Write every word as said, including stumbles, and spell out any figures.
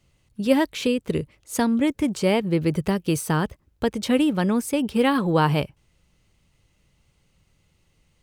यह क्षेत्र समृद्ध जैव विविधता के साथ पतझड़ी वनों से घिरा हुआ है।